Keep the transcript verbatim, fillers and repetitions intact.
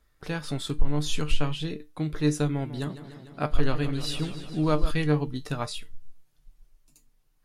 Les exemplaires sont cependant surchargés complaisamment bien après leur émission ou après leur oblitération.